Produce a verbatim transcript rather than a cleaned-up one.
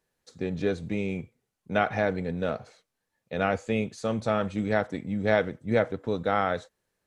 than just being not having enough. And I think sometimes you have to, you have it, you have to put guys